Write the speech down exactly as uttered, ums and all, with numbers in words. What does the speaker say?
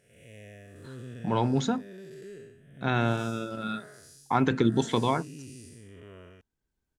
مروان موسى. آه عندك البوصلة ضاعت.